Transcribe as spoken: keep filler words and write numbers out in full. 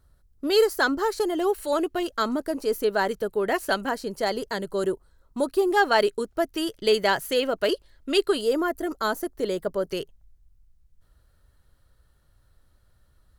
మీరు సంభాషణలో ఫోనుపై అమ్మకం చేసే వారితో కూడా సంభాషించాలి అనుకోరు, ముఖ్యంగా వారి ఉత్పత్తి లేదా సేవపై మీకు ఏమాత్రం ఆసక్తి లేకపోతే.